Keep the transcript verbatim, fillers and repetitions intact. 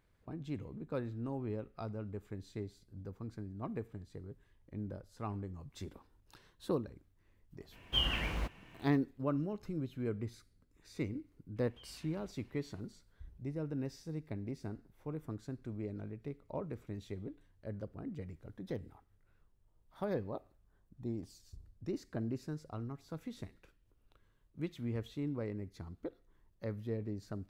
zero point zero, because it is nowhere other differentiates, the function is not differentiable in the surrounding of zero. So, like this. And one more thing which we have seen, that C R equations, these are the necessary condition for a function to be analytic or differentiable at the point z equal to z naught. However, these, these conditions are not sufficient, which we have seen by an example. F z is some